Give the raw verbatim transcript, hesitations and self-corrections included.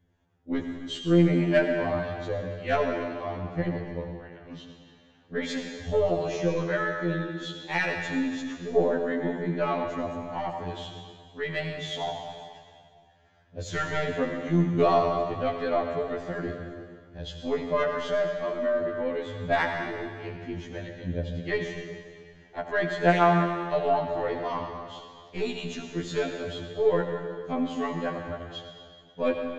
With screaming headlines and yelling on cable programs, recent polls show Americans' attitudes toward removing Donald Trump from office remain soft. A survey from YouGov conducted October thirtieth has forty-five percent of American voters backing the impeachment investigation. That breaks down along party lines. eighty-two percent of support comes from Democrats, but